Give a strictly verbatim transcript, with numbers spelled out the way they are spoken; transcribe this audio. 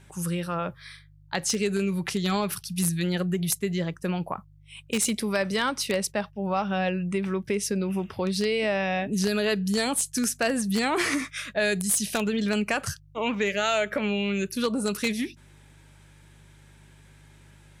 couvrir, euh, attirer de nouveaux clients pour qu'ils puissent venir déguster directement, quoi. Et si tout va bien, tu espères pouvoir euh, développer ce nouveau projet euh... J'aimerais bien, si tout se passe bien, euh, d'ici fin deux mille vingt-quatre. On verra, comme on a toujours des imprévus.